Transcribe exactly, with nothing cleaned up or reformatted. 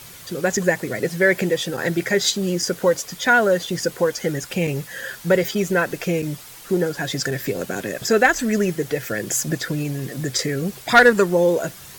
That's exactly right. It's very conditional. And because she supports T'Challa, she supports him as king. But if he's not the king, who knows how she's going to feel about it. So that's really the difference between the two. Part of the role of